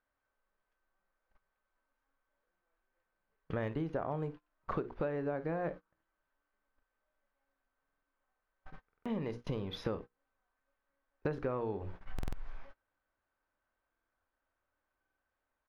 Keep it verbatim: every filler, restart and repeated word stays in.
Man, these the only quick plays I got. Man, this team sucks. Let's go.